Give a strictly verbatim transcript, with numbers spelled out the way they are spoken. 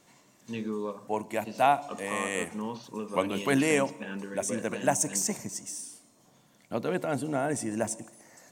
Porque hasta eh, cuando después leo las, las exégesis. La otra vez estaba haciendo un análisis de las